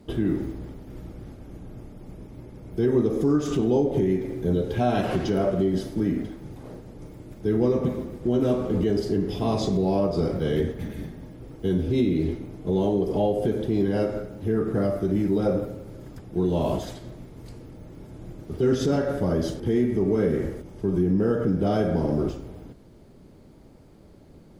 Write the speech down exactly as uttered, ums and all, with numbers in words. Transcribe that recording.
two. They were the first to locate and attack the Japanese fleet. They went up, went up against impossible odds that day, and he, along with all fifteen aircraft that he led, were lost. But their sacrifice paved the way for the American dive bombers